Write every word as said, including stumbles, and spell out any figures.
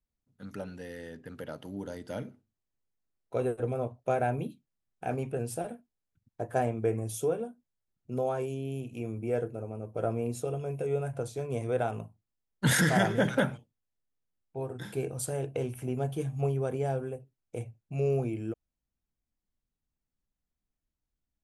en plan de temperatura y tal. Oye, hermano, para mí, a mi pensar, acá en Venezuela no hay invierno, hermano. Para mí solamente hay una estación y es verano. Para mí. Porque, o sea, el, el clima aquí es muy variable, es muy